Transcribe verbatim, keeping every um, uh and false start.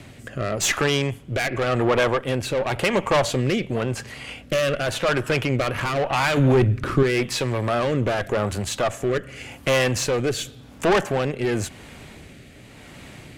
uh, screen, background, or whatever. And so I came across some neat ones, and I started thinking about how I would create some of my own backgrounds and stuff for it. And so this fourth one is